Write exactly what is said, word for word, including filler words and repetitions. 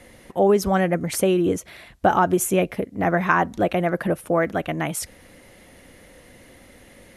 Always wanted a Mercedes, but obviously I could never had, like I never could afford like a nice